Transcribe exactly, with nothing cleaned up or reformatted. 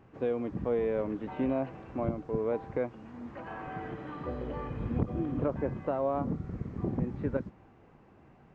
Chcę umyć swoją dziecinę, moją polóweczkę. Trochę stała, więc się tak